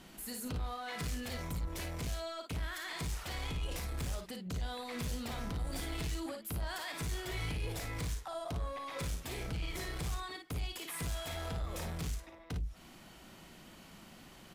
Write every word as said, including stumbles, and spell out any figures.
This is more than the typical kind of thing. Felt the Jones in my bones when you were touching me. Oh, didn't wanna take it slow.